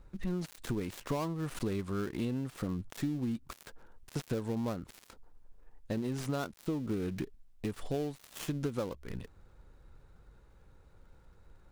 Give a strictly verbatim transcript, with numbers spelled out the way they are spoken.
contributes to a stronger flavor in from two weeks to several months, and is not so good if holes should develop in it.